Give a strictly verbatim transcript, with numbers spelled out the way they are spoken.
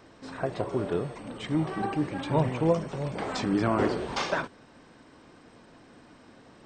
살짝 홀드. 지금 느낌 괜찮아. 어, 좋아. 어. 지금 이 상황에서 딱